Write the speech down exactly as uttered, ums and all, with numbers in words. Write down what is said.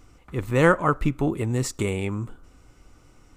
If there are people in this game